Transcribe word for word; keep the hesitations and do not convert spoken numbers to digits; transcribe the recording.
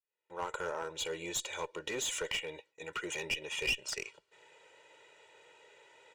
Rocker arms are used to help reduce friction and improve engine efficiency.